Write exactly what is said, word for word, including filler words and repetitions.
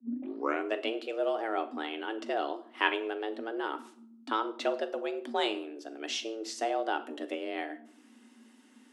the dainty little aeroplane until, having momentum enough, Tom tilted the wing planes and the machine sailed up into the air.